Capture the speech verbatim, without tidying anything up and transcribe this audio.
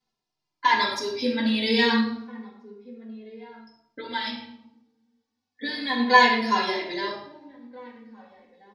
อ่านหนังสือพิมพ์วันนี้หรือยังอ่านหนังสือพิมพ์วันนี้หรือยังรู้ไหมเรื่องนั้นกลายเป็นข่าวใหญ่ไปแล้ว